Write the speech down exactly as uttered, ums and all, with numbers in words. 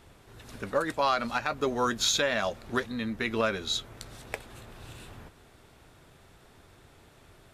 At the very bottom, I have the word sale written in big letters.